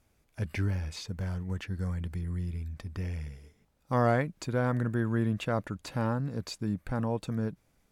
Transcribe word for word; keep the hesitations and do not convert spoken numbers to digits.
address about what you're going to be reading today. All right, today I'm going to be reading chapter ten. It's the penultimate